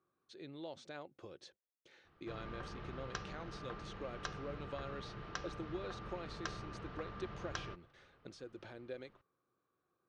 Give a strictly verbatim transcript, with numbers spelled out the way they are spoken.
in lost output. The I M F's economic counselor described coronavirus as the worst crisis since the Great Depression and said the pandemic